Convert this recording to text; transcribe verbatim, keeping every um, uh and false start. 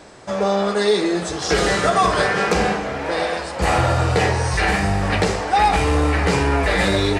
Money is a shame. Come on, man.